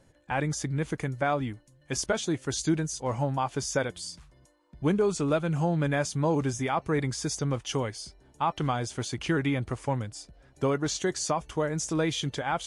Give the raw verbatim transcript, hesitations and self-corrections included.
adding significant value, especially for students or home office setups. Windows eleven Home in S mode is the operating system of choice, optimized for security and performance, though it restricts software installation to apps